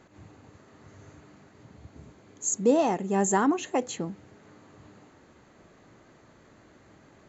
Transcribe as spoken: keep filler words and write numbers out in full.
сбер я замуж хочу